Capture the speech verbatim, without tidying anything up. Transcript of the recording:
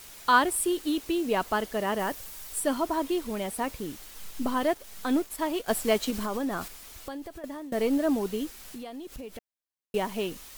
RCEP व्यापार करारात सहभागी होण्यासाठी भारत अनुत्साही असल्याची भावना पंतप्रधान नरेंद्र मोदी यांनी फेटाळली आहे.